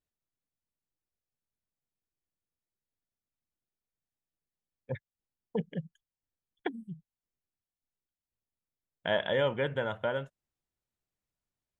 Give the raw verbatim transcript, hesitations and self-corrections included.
ايوه بجد انا فعلا.